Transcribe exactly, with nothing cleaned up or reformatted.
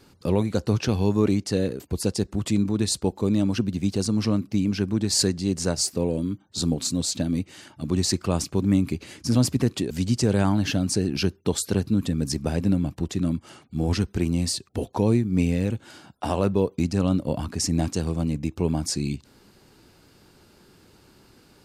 logika toho, čo hovoríte, v podstate Putin bude spokojný a môže byť víťazom už len tým, že bude sedieť za stolom s mocnosťami a bude si klásť podmienky. Chcem sa vám spýtať, vidíte reálne šance, že to stretnutie medzi Bidenom a Putinom môže priniesť pokoj, mier, alebo ide len o akési naťahovanie diplomácií?